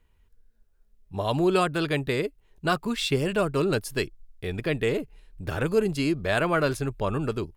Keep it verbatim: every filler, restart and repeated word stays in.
మామూలు ఆటోల కంటే నాకు షేర్డ్ ఆటోలు నచ్చుతాయి ఎందుకంటే ధర గురించి బేరమాడాల్సిన పనుండదు.